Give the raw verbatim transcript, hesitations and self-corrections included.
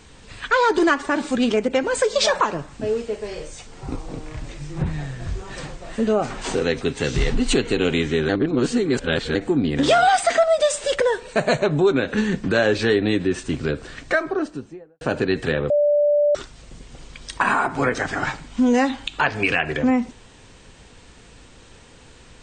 Ai adunat farfurile de pe masă, ieși da. afară. Păi uite că ies. Da. Sărăcuță de ea, de ce o terorizezi? Abia mă se găsește cu mine. Ia lasă că nu-i de sticlă. Bună, da, așa e, nu-i de sticlă. Cam prostuție, fată de treabă. A, pură cafeaua. Da. Admirabilă. Da.